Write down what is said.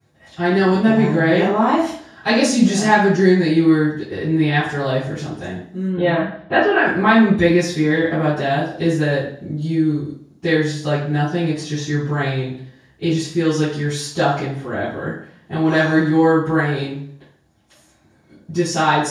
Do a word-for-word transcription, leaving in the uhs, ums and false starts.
I know, wouldn't that be great? Real life? I guess you just have a dream that you were in the afterlife or something. Mm. Yeah. That's what I, my biggest fear about death is that you, there's like nothing, it's just your brain. It just feels like you're stuck in forever. And whatever your brain decides